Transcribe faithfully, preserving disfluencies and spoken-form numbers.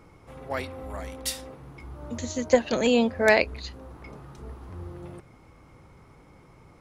quite right. This is definitely incorrect.